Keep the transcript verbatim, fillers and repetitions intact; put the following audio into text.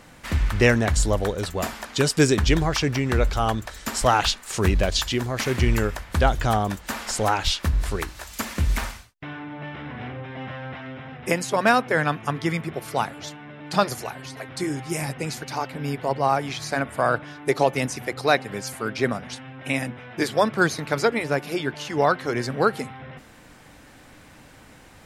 their next level as well. Just visit jim harshaw junior dot com slash free. That's jim harshaw junior dot com slash free. And so I'm out there and I'm, I'm giving people flyers, tons of flyers. Like, dude, yeah, thanks for talking to me, blah, blah. You should sign up for our, they call it the N C Fit Collective. It's for gym owners. And this one person comes up to me and he's like, hey, your Q R code isn't working.